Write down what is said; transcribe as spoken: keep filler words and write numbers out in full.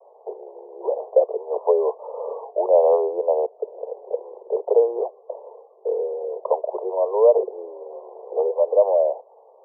y bueno, estaba prendido fuego una de las viviendas del, del, del predio. Eh, concurrimos al lugar y lo que encontramos es